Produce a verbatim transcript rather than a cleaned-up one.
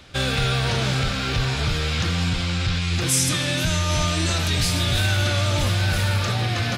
Still, nothing's new.